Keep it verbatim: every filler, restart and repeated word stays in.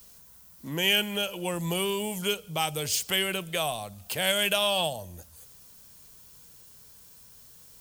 Men were moved by the Spirit of God, carried on.